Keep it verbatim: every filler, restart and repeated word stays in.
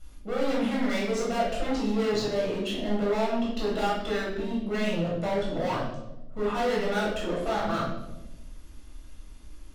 William Henry was about twenty years of age and belonged to Doctor B. Grain of Baltimore, who hired him out to a farmer.